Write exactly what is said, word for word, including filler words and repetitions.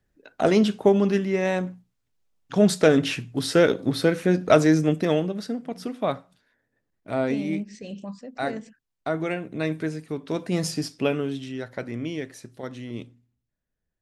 Além de cômodo, ele é constante. O surf, o surf, às vezes, não tem onda, você não pode surfar. Sim, Aí, sim, com a- certeza. agora, na empresa que eu tô, tem esses planos de academia que você pode.